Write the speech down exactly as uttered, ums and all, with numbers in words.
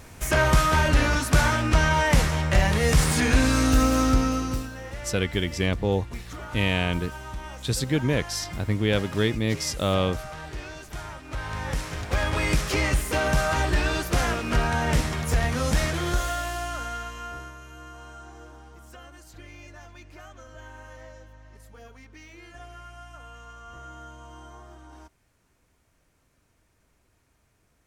Set a good example and just a good mix. I think we have a great mix of